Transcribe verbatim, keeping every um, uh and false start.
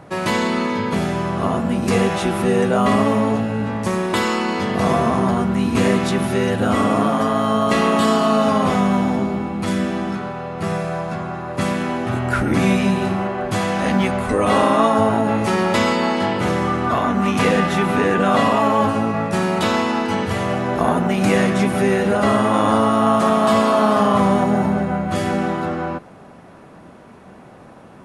On the edge of it all, on the edge of it all, you creep and you crawl, on the edge of it all, on the edge of it all.